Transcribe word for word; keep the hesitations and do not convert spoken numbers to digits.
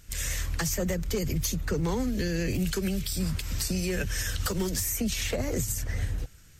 à s'adapter à des petites commandes. Une commune qui, qui euh, commande six chaises